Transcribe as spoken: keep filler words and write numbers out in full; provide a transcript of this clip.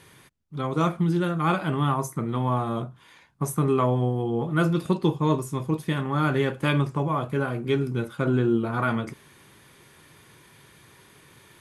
لو تعرف المزيل العرق انواع اصلا، اللي هو اصلا لو ناس بتحطه خلاص، بس المفروض في انواع اللي هي بتعمل طبقة كده على الجلد تخلي العرق ما